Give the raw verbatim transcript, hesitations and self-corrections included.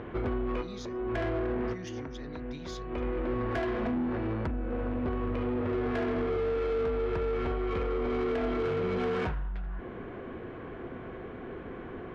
Easy. Refuse to use any decent.